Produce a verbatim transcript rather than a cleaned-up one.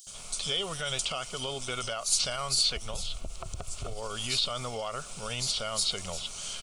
Today we're going to talk a little bit about sound signals for use on the water, marine sound signals.